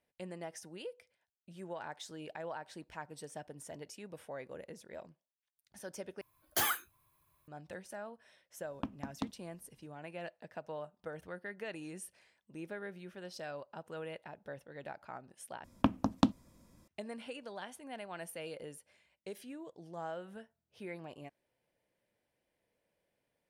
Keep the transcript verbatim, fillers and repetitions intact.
in the next week, you will actually, I will actually package this up and send it to you before I go to Israel. So typically a month or so. So now's your chance. If you want to get a couple Birthworker goodies, leave a review for the show, upload it at birthworker.com slash. And then, hey, the last thing that I want to say is if you love hearing my answer,